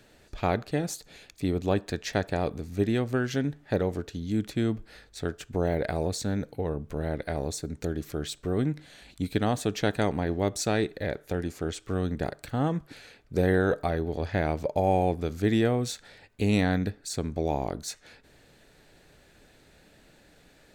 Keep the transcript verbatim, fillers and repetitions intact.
podcast. If you would like to check out the video version, head over to YouTube, search Brad Allison or Brad Allison thirty-first Brewing. You can also check out my website at thirty-first brewing dot com. There I will have all the videos and some blogs.